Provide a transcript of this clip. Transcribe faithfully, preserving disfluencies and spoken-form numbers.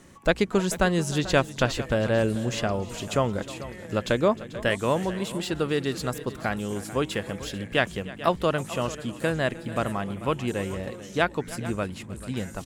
Takie korzystanie z życia w czasie P R L musiało przyciągać. Dlaczego? Tego mogliśmy się dowiedzieć na spotkaniu z Wojciechem Przylipiakiem, autorem książki Kelnerki, barmani w Odzireje, jak obsługiwaliśmy klienta.